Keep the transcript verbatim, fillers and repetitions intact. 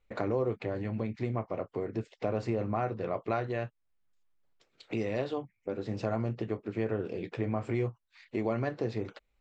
calor o que haya un buen clima para poder disfrutar así del mar, de la playa y de eso, pero sinceramente yo prefiero el, el clima frío. Igualmente, si el